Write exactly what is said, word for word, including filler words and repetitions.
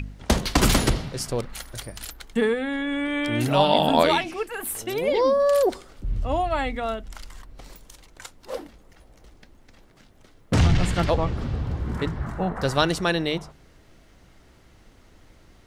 Ist tot. Okay. Schön. No. Oh, so ein gutes Team. Uh. Oh mein Gott. Macht das grad oh. Bock. Hin. Oh. Das war nicht meine Nate.